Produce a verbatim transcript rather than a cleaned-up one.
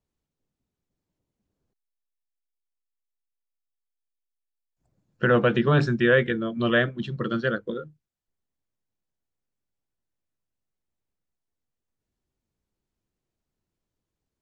Pero apático en el sentido de que no, no le den mucha importancia a las cosas.